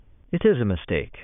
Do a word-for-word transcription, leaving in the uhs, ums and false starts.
It is a mistake.